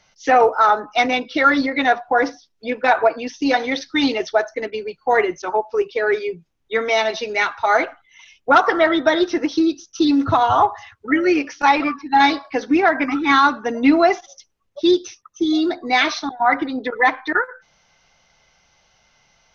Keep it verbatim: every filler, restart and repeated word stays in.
So, um, and then Carrie, you're going to, of course, you've got what you see on your screen is what's going to be recorded. So hopefully, Carrie, you, you're managing that part. Welcome everybody to the HEAT team call. Really excited tonight because we are going to have the newest HEAT team National Marketing Director.